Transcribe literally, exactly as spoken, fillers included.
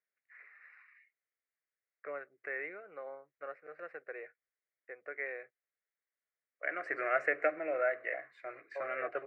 Como te digo, no, no, lo- no se lo aceptaría. Siento que, Bueno, si tú no lo aceptas, me lo das ya. Eso, eso no, no te